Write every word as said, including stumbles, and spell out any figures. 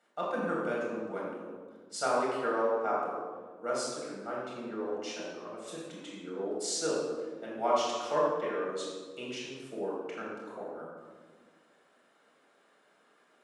Up in her bedroom window, Sally Carol Apple rested her nineteen-year-old chin on a fifty-two-year-old sill and watched Clark Darrow's ancient Ford turn the corner.